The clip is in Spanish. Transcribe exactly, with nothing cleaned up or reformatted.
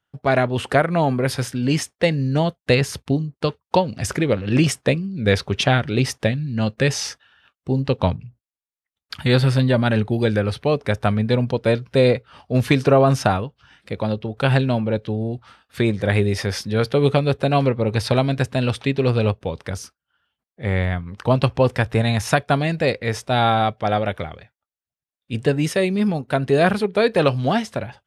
para buscar nombres es listennotes punto com. Escríbelo, listen, de escuchar, listennotes punto com. Ellos hacen llamar el Google de los podcasts. También tiene un potente, un filtro avanzado, que cuando tú buscas el nombre, tú filtras y dices, yo estoy buscando este nombre, pero que solamente está en los títulos de los podcasts. Eh, ¿Cuántos podcasts tienen exactamente esta palabra clave? Y te dice ahí mismo cantidad de resultados y te los muestra.